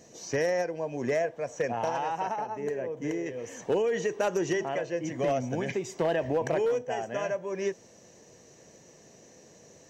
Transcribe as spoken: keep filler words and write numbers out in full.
Você era uma mulher para sentar ah, nessa cadeira aqui. Deus. Hoje está do jeito ah, que a gente gosta. Tem muita né? história boa para contar, né? Muita história bonita.